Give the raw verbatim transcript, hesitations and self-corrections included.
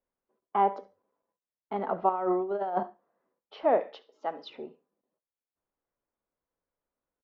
at an Avarua church cemetery.